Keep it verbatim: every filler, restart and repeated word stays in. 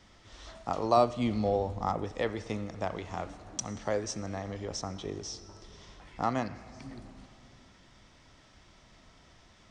uh, love you more uh, with everything that we have. I pray this in the name of your Son, Jesus. Amen.